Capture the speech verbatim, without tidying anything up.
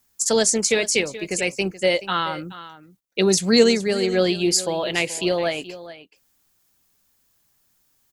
to listen to it too, because I think that um, it was really, really, really useful. And I feel like